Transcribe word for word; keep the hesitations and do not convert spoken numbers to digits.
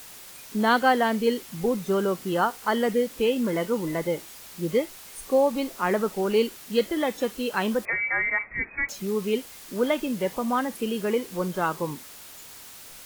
நாகாலாந்தில் பூட் ஜோலோகியா அல்லது தேய் மிளகு உள்ளது. இது ஸ்கோவில் அளவுகோலில் எட்டு லட்சத்தி ஐம்பத்தி யூவில் உலகின் வெப்பமான சிலிகளில் ஒன்றாகும்.